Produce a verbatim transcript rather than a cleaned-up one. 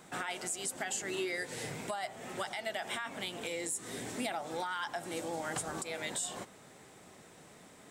high disease pressure year, but what ended up happening is we had a lot of navel orange worm damage.